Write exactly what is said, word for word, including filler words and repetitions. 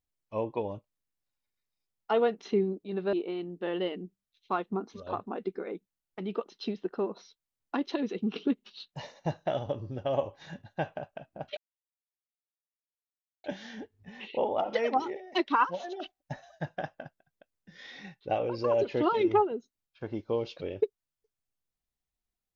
Oh, go on. I went to university in Berlin for five months as part Right. of my degree, and you got to choose the course. I chose English. Oh no. Well, I Do you know mean, what? yeah, I why passed. not? That I was passed a with flying tricky, colours. tricky course for you.